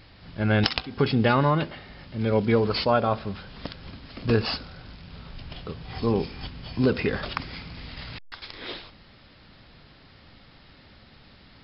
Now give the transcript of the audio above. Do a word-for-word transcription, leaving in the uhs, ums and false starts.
and then keep pushing down on it, and it'll be able to slide off of this little lip here.